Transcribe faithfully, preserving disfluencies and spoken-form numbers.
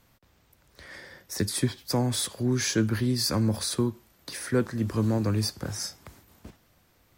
Cette substance rouge se brise en morceaux qui flottent librement dans l'espace.